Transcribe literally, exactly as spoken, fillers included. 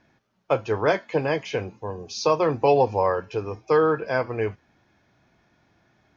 A direct connection from Southern Boulevard to the Third Avenue